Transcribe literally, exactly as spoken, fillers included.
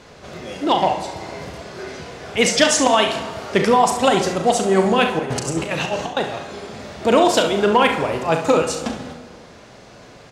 Not hot. It's just like the glass plate at the bottom of your microwave doesn't get hot either. But also in the microwave, I put